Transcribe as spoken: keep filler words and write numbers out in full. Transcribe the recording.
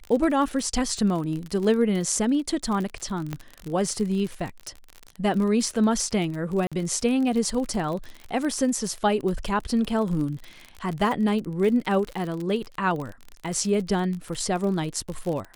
Oberdoffer's testimony, delivered in a semi-Teutonic tongue, was to the effect that Maurice the Mustanger, who had been staying at his hotel ever since his fight with Captain Calhoun, had that night ridden out at a late hour, as he had done for several nights before.